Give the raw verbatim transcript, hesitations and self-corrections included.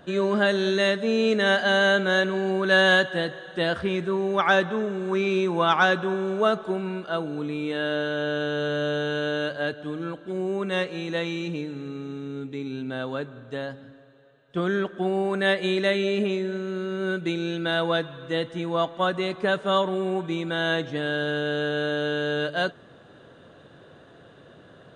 أيها الذين آمنوا لا تتخذوا عدوي وعدوكم أولياء تلقون إليهم بالمودة تلقون إليهم بالمودة وقد كفروا بما جاءكم